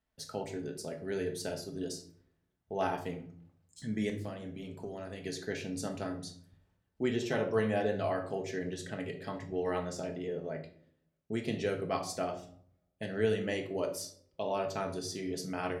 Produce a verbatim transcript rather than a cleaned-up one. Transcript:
this culture that's like really obsessed with just laughing and being funny and being cool. And I think as Christians, sometimes we just try to bring that into our culture and just kind of get comfortable around this idea of like, we can joke about stuff and really make what's a lot of times a serious matter